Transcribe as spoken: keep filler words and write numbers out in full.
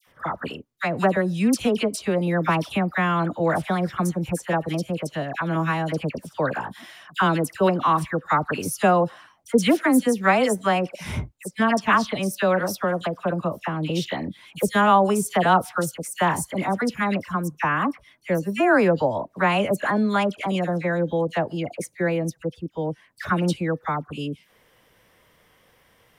property, right? Whether you take it to a nearby campground or a family comes and picks it up and they take it to, I'm in Ohio, they take it to Florida. Um, it's going off your property. So the difference is, right, is like, it's not attached to any sort of, sort of like quote unquote foundation. It's not always set up for success. And every time it comes back, there's a variable, right? It's unlike any other variable that we experience with people coming to your property.